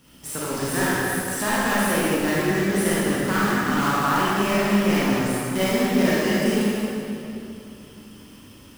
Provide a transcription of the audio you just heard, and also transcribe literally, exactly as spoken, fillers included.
Soul presents step-by-step ninety percent of the time on our body care and cameras. Then,